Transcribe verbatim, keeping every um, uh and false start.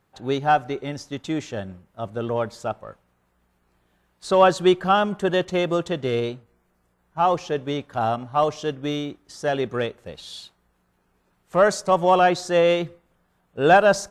we have the institution of the Lord's Supper. So as we come to the table today, how should we come? How should we celebrate this? First of all, I say, let us